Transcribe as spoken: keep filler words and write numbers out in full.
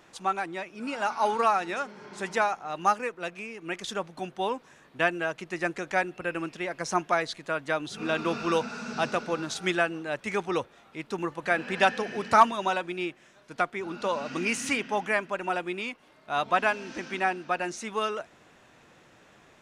Semangatnya, inilah auranya sejak uh, maghrib lagi mereka sudah berkumpul dan uh, kita jangkakan Perdana Menteri akan sampai sekitar jam sembilan dua puluh ataupun sembilan tiga puluh. Itu merupakan pidato utama malam ini. Tetapi untuk mengisi program pada malam ini, uh, Badan Pimpinan Badan Sivil